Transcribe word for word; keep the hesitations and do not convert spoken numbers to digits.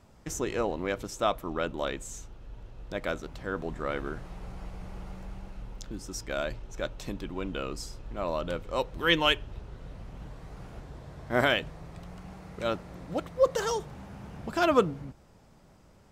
seriously ill and we have to stop for red lights. That guy's a terrible driver. Who's this guy? He's got tinted windows. You're not allowed to have... Oh, green light! Alright. Uh, what, what the hell? What kind of a